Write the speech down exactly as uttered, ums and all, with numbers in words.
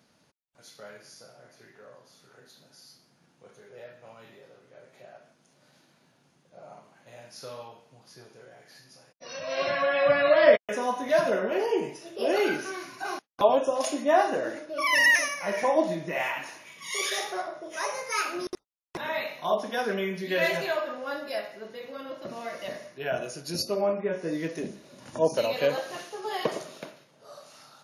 I surprised uh, our three girls for Christmas with her. They had no idea that we got a cat. Um, and so we'll see what their reaction's like. Wait, wait, wait, wait. It's all together. Wait, wait. Oh, it's all together. I told you that. What does that mean? Alright. All together means you, you guys, guys can open one gift. The big one with the bow right there. Yeah, this is just the one gift that you get to open, so you okay? Lift up the lid.